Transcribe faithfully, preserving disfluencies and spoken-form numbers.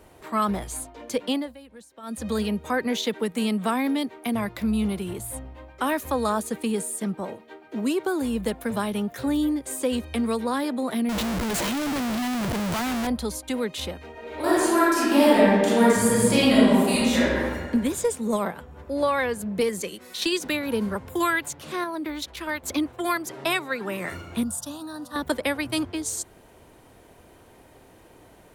Promise to innovate responsibly in partnership with the environment and our communities. Our philosophy is simple. We believe that providing clean, safe, and reliable energy goes hand in hand with environmental stewardship. Let's work together towards a sustainable future. This is Laura. Laura's busy. She's buried in reports, calendars, charts, and forms everywhere. And staying on top of everything is